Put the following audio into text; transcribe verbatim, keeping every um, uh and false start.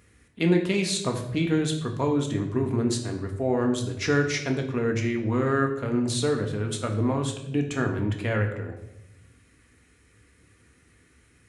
In the case of Peter's proposed improvements and reforms, the church and the clergy were conservatives of the most determined character.